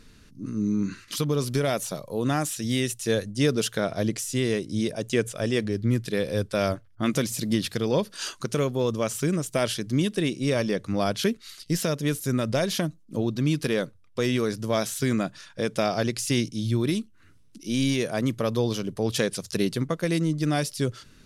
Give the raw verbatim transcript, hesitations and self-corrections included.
чтобы разбираться, у нас есть дедушка Алексея и отец Олега и Дмитрия, это Анатолий Сергеевич Крылов, у которого было два сына, старший Дмитрий и Олег, младший. И, соответственно, дальше у Дмитрия появилось два сына, это Алексей и Юрий, и они продолжили, получается, в третьем поколении династию.